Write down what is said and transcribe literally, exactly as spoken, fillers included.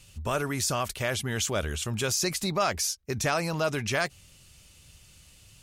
Buttery soft cashmere sweaters from just sixty bucks. Italian leather jacket.